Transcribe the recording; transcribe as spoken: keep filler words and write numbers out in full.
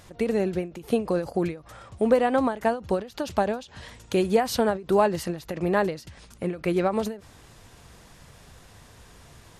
a partir del veinticinco de julio. Un verano marcado por estos paros que ya son habituales en las terminales. En lo que llevamos de